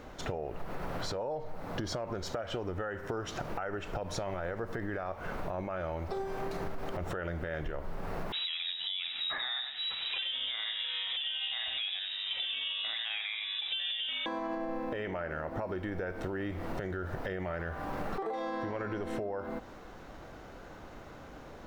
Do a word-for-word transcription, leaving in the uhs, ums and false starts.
told. So, do something special. The very first Irish pub song I ever figured out on my own on Frayling banjo. A minor. I'll probably do that three finger A minor. If you want to do the four,